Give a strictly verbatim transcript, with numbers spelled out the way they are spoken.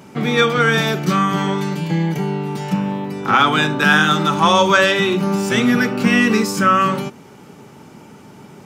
Be over it long. I went down the hallway singing a candy song.